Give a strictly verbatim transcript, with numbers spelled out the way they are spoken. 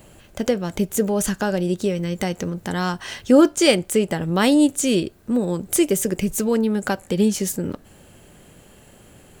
例えば鉄棒逆上がりできるようになりたいと思ったら、幼稚園着いたら毎日もう着いてすぐ鉄棒に向かって練習するの。